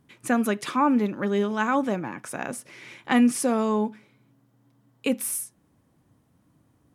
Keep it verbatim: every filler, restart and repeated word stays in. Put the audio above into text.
Sounds like Tom didn't really allow them access. And so it's